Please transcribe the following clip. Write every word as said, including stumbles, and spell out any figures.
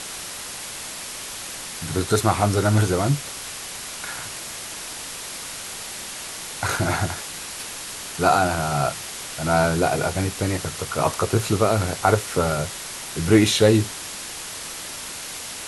انت كنت بتسمع حمزة نمر زمان؟ لا انا انا لا الاغاني التانية كنت ك- كطفل بقى عارف، آه، ابريق الشاي.